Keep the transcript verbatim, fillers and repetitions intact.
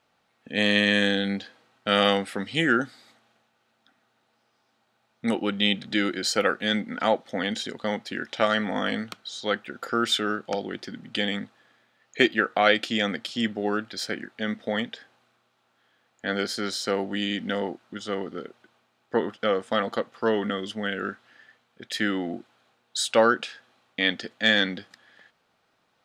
And um, from here, what we'd need to do is set our end and out points. You'll come up to your timeline, select your cursor all the way to the beginning, hit your I key on the keyboard to set your end point. And this is so we know, so the Pro, uh, Final Cut Pro knows where to start and to end